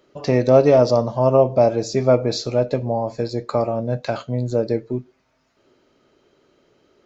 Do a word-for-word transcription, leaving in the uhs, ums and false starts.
تعدادی از آنها را بررسی و به صورت محافظه‌کارانه تخمین زده بود.